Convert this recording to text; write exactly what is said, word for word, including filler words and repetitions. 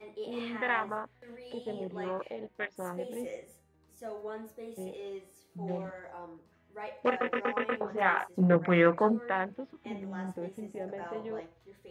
Il drama che seguivo è il personaje principal. O sea, no puedo con tanto sufrimiento, definitivamente yo